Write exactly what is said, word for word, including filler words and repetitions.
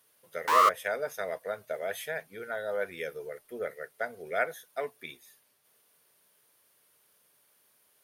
Moltes rebaixades a la planta baixa i una galeria d'obertures rectangulars al pis.